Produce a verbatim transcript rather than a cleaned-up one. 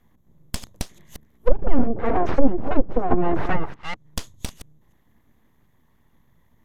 Mutanen ƙauyen suna son cin ruwan sama.